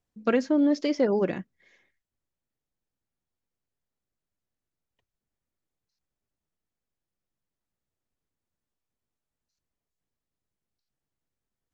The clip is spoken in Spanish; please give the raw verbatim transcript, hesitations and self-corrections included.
Por eso no estoy segura.